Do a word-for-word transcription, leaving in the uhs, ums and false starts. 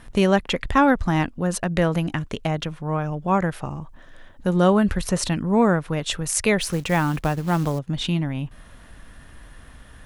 The electric power plant was a building at the edge of Royal Waterfall, the low and persistent roar of which was scarcely drowned by the rumble of machinery.